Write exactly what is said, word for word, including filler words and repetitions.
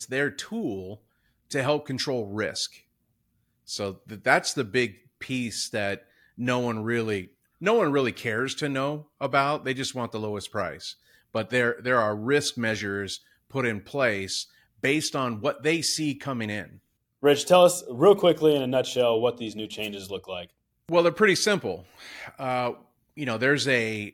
their tool to help control risk. So th- that's the big piece that no one really, no one really cares to know about. They just want the lowest price. But there, there are risk measures put in place based on what they see coming in. Rich, tell us real quickly in a nutshell what these new changes look like. Well, they're pretty simple. Uh, you know, there's a